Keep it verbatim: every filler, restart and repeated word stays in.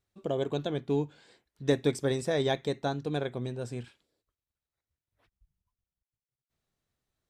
Pero a ver, cuéntame tú de tu experiencia de allá, ¿qué tanto me recomiendas ir?